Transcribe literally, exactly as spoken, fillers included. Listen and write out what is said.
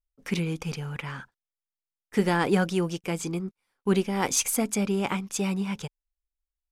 그를 데려오라. 그가 여기 오기까지는 우리가 식사 자리에 앉지 아니하겠다.